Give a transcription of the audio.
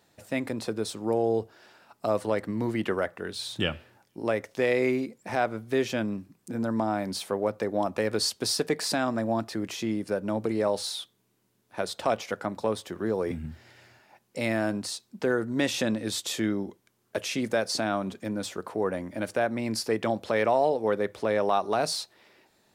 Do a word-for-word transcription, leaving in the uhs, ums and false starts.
think into this role of like movie directors. Yeah. Like they have a vision in their minds for what they want. They have a specific sound they want to achieve that nobody else has touched or come close to, really. Mm-hmm. And their mission is to achieve that sound in this recording. And if that means they don't play at all or they play a lot less,